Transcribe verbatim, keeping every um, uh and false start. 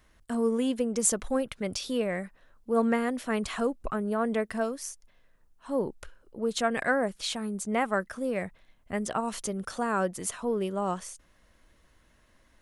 Oh, leaving disappointment here, will man find hope on yonder coast? Hope, which on earth shines never clear, and often clouds is wholly lost.